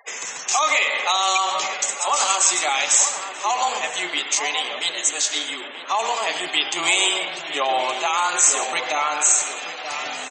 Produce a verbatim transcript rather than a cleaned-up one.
Okay, um, I want to ask you guys, how long have you been training? I mean, especially you. How long have you been doing your dance, your break dance?